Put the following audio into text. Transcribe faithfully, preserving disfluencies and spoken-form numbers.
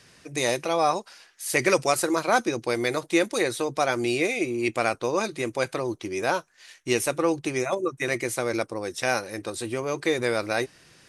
cantidad de trabajo, sé que lo puedo hacer más rápido, pues menos tiempo y eso para mí eh, y para todos el tiempo es productividad. Y esa productividad uno tiene que saberla aprovechar. Entonces yo veo que de verdad